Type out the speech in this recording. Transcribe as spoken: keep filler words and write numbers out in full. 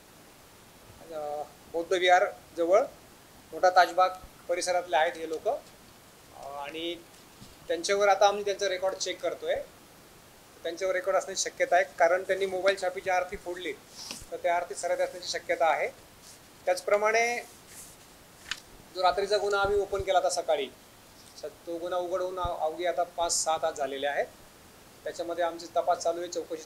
बौद्धविहार जवळ मोठा ताजबाग परिसरातले आहेत हे लोक आणि त्यांच्यावर आता आम्ही त्यांचा रेकॉर्ड चेक करतोय. त्यांच्यावर रेकॉर्ड असण्याची शक्यता आहे कारण त्यांनी मोबाईल छापीची आरती फोडली तर त्या आरती सराईत असण्याची शक्यता आहे. त्याचप्रमाणे जो रात्रीचा गुन्हा आम्ही ओपन केला होता सकाळी तो गुन्हा उघड होऊन अवघी आता पाच सहा तास झालेले आहेत. त्याच्यामध्ये आमची तपास चालू आहे, चौकशी